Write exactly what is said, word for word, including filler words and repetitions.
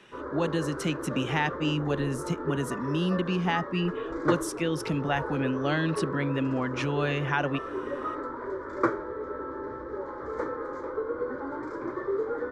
What does it take to be happy? What is t- what does it mean to be happy? What skills can Black women learn to bring them more joy? How do we...